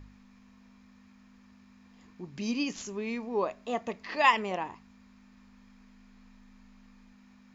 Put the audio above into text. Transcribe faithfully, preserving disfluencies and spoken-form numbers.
убери своего это камера